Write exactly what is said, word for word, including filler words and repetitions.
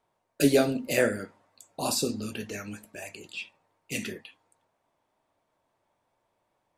A young Arab, also loaded down with baggage, entered.